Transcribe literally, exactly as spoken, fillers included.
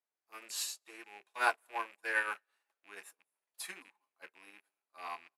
unstable platform there with two, I believe, um,